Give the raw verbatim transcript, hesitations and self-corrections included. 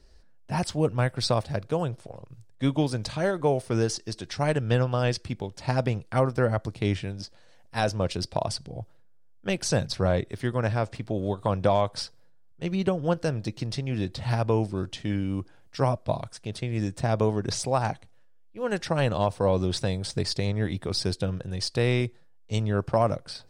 That's what Microsoft had going for them. Google's entire goal for this is to try to minimize people tabbing out of their applications as much as possible. Makes sense, right? If you're going to have people work on Docs, maybe you don't want them to continue to tab over to Dropbox, continue to tab over to Slack. You want to try and offer all those things so they stay in your ecosystem and they stay in your products.